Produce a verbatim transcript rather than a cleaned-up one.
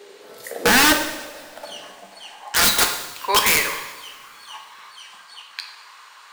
Correram.